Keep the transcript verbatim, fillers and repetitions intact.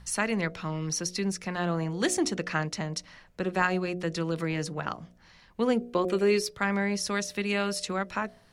citing their poems so students can not only listen to the content, but evaluate the delivery as well. We'll link both of these primary source videos to our podcast